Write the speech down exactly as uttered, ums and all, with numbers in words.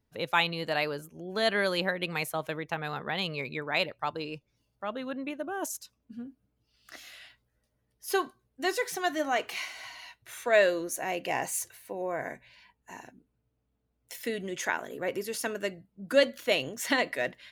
If I knew that I was literally hurting myself every time I went running, you're you're right. It probably probably wouldn't be the best. Mm-hmm. So those are some of the like pros, I guess, for um, food neutrality, right? These are some of the good things, good,